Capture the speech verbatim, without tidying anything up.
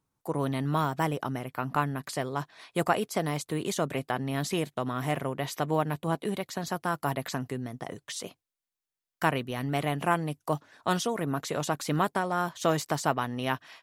pikkuruinen maa Väli-Amerikan kannaksella, joka itsenäistyi Iso-Britannian siirtomaaherruudesta vuonna tuhatyhdeksänsataakahdeksankymmentäyksi. Karibian meren rannikko on suurimmaksi osaksi matalaa, soista savannia